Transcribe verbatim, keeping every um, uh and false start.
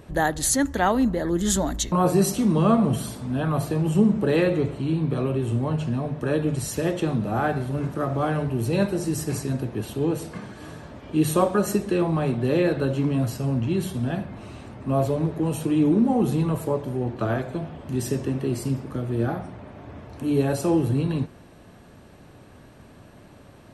Cidade Central em Belo Horizonte. Nós estimamos, né, nós temos um prédio aqui em Belo Horizonte, né, um prédio de sete andares, onde trabalham duzentas e sessenta pessoas. E só para se ter uma ideia da dimensão disso, né, nós vamos construir uma usina fotovoltaica de setenta e cinco quilowatt, e essa usina